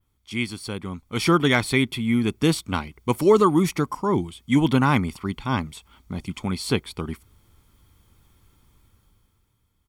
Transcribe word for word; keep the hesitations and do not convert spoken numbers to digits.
Jesus said to him, "Assuredly I say to you that this night, before the rooster crows, you will deny me three times." Matthew twenty-six thirty-four.